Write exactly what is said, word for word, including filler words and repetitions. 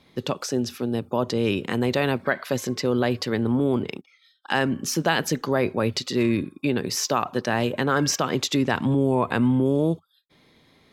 the toxins from their body, and they don't have breakfast until later in the morning. Um, so that's a great way to do, you know, start the day. And I'm starting to do that more and more.